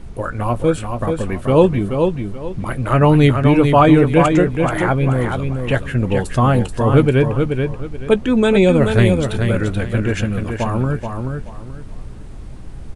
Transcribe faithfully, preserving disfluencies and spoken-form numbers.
important office, office properly filled, you, filled, you might not only not beautify only your district by having by those having objectionable, objectionable signs prohibited, prohibited, but do many, but other, do many things other things to better the condition of the farmers. farmers.